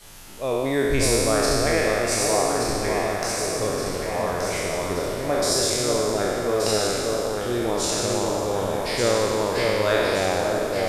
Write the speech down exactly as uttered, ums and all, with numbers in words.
a weird piece of advice. I get advice a lot. My sister like goes and really wants to come on, go on a show, go on a show like that.